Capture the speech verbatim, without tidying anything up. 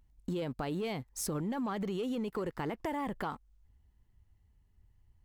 என் பையன் சொன்ன மாதிரியே இன்னைக்கு ஒரு கலெக்டரா இருக்கான்.